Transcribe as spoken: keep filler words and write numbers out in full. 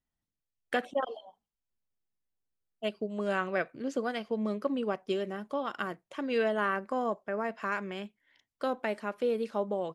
ก็เที่ยว ในคูเมืองแบบรู้สึกว่าในคูเมืองก็มีวัดเยอะนะ ก็อาจ ถ้ามีเวลาก็ไปไหว้พระไหม ก็ไปคาเฟที่เขาบอก